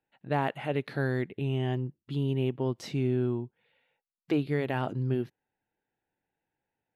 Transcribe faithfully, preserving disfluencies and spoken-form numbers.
that had occurred and being able to figure it out and move.